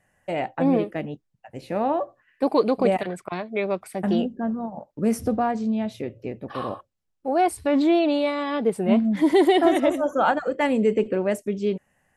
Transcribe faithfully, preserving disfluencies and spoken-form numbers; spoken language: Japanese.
てアメリうん。カに行ったでしょ。どこ、どこ行っで、たんですか留学先？アメリカのウェストバージニア州っていうところ。ウェストバージニアですね。うん。そうそうそうそう、あの歌に出てくるウェストバージニア